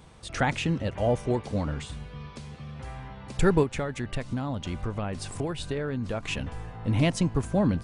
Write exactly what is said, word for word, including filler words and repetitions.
traction at all four corners. Turbocharger technology provides forced air induction, enhancing performance